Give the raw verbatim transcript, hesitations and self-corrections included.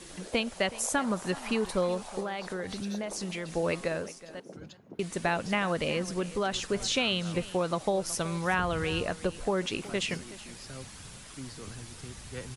think that some of the futile, laggard messenger boy ghosts that reads about nowadays would blush with shame before the wholesome raillery of the porgy fisherman. Please don't hesitate to get in